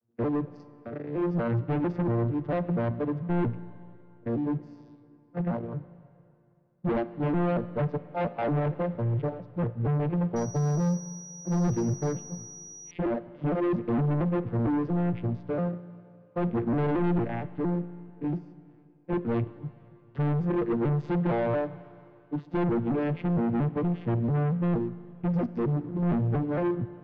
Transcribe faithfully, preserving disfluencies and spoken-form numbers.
And it's, it's not as big as some of you talk about, but it's big. And it's, I got one. Yeah, yeah, yeah, that's a part I like that from just but moving in the fourth one. And it's in the first one. Shut, shut is in the big for me as an action star. Like it really the actor is, it like, turns it in a cigar. It's still like an action movie, but it shouldn't have been. He just didn't leave the road.